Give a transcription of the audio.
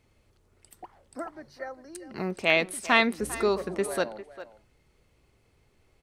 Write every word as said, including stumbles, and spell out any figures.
Okay, it's time for school for this little...